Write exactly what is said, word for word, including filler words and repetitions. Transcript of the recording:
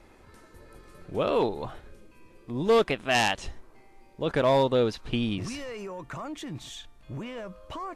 Whoa! Look at that! Look at all those peas. We're your conscience. We're part